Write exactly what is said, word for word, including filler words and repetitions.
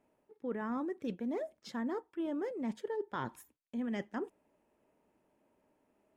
පුරාම තිබෙන ජනප්‍රියම නැචරල් පාර්ක්ස් එහෙම නැත්නම්